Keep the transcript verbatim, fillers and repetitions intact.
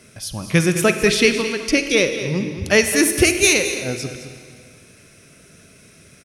S one. Because it's like the shape of a ticket. Mm-hmm. It's this ticket. It's a